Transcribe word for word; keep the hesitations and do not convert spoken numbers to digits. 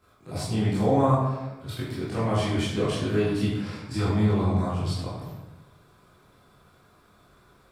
A s nimi dvoma, respektíve troma žijú ešte ďalšie dve deti z jeho minulého manželstva.